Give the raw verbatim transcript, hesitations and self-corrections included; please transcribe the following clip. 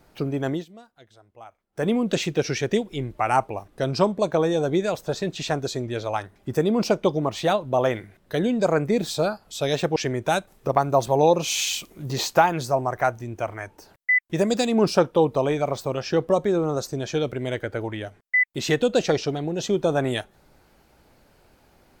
Un dinamisme exemplar. Tenim un teixit associatiu imparable, que ens omple calella de vida els tres-cents seixanta-cinc dies a l'any. I tenim un sector comercial valent, que lluny de rendir-se, segueix a proximitat davant dels valors distants del mercat d'internet. I també tenim un sector hoteler i de restauració propi d'una destinació de primera categoria. I si a tot això hi sumem una ciutadania